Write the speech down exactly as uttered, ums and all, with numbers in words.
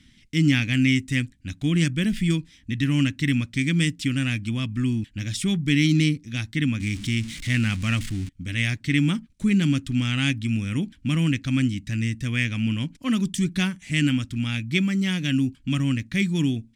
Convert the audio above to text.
inyaganite na kuria mbere biu ni ndirona kirima kigemetio na rangi wa blue na gacombere-ini ga kirima giki hena barafu mbere ya kirima kwina matu ma rangi mweru maroneka manyitanite wega muno ona gutuika hena matu mangi manyaganu maroneka iguru